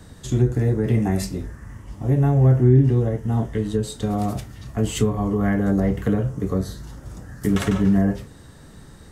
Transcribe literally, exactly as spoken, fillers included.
to the clay very nicely. Okay, now what we will do right now is just uh, I'll show how to add a light color, because previously we didn't add